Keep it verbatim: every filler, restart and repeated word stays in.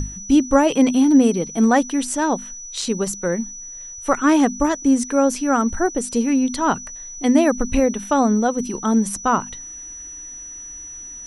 "Be bright and animated and like yourself," she whispered, "for I have brought these girls here on purpose to hear you talk, and they are prepared to fall in love with you on the spot."